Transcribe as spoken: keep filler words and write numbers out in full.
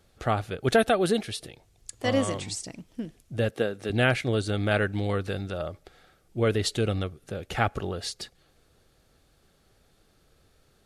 profit, which I thought was interesting. That um, is interesting. Hmm. That the, the nationalism mattered more than the where they stood on the, the capitalist